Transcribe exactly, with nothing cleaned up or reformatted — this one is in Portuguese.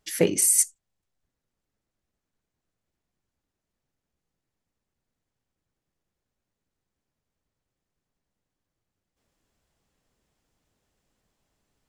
fez.